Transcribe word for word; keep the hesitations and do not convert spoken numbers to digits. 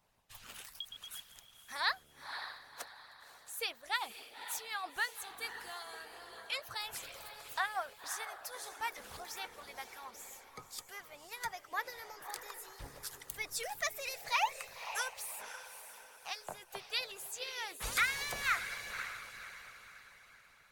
Hein? C'est vrai, tu es en bonne santé comme une fraise. Oh, je n'ai toujours pas de projet pour les vacances. Tu peux venir avec moi dans le monde fantasy. Peux-tu effacer les fraises? Oups! Elles étaient délicieuses. Ah!